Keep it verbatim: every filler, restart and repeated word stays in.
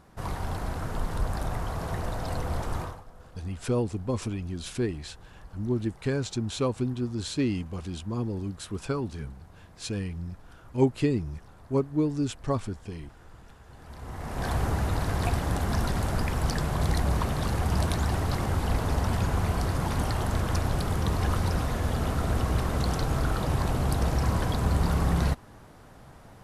Then he fell to buffeting his face, and would have cast himself into the sea, but his Mamelukes withheld him, saying, O king, what will this profit thee?